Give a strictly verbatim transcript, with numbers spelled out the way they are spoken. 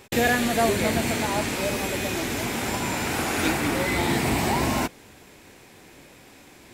Picturean mo daw naman sa taas, pero